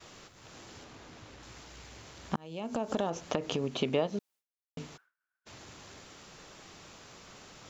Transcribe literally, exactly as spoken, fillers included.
А я как раз таки у тебя